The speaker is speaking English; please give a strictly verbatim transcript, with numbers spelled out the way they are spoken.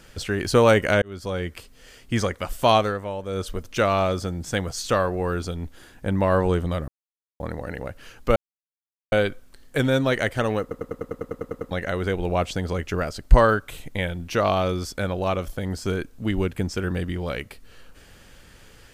Street. So like I was like, he's like the father of all this with Jaws, and same with Star Wars and and Marvel, even though I don't anymore anyway. But but and then like I kind of went like I was able to watch things like Jurassic Park and Jaws and a lot of things that we would consider maybe like